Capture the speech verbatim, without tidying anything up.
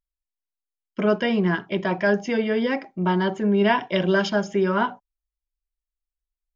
Proteina eta kaltzio ioiak banatzen dira erlaxazioa